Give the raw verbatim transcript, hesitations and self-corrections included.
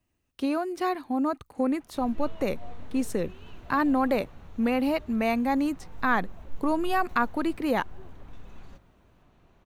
ᱠᱮᱣᱚᱱᱡᱷᱟᱲ ᱦᱚᱱᱚᱛ ᱠᱷᱚᱱᱤᱡᱽ ᱥᱚᱢᱯᱚᱫᱽ ᱛᱮ ᱠᱤᱥᱟᱹᱬ ᱟᱨ ᱱᱚᱸᱰᱮ ᱢᱮᱬᱦᱮᱫ, ᱢᱮᱝᱜᱟᱱᱤᱡᱽ ᱟᱨ ᱠᱨᱳᱢᱤᱭᱟᱢ ᱟᱠᱚᱨᱤᱠ ᱨᱮᱭᱟᱜ